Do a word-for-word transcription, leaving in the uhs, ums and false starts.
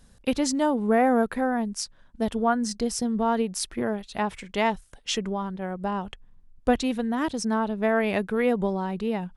It is no rare occurrence that one's disembodied spirit after death should wander about, but even that is not a very agreeable idea,